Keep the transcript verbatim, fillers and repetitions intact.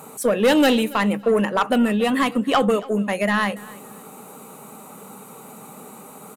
ส่วนเรื่องเงินรีฟันเนี่ยปูนรับดำเนินเรื่องให้คุณพี่เอาเบอร์ปูนไปก็ได้